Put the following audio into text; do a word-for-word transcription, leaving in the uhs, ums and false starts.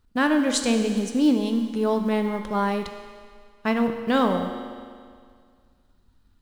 Not understanding his meaning, the old man replied, "I don't know."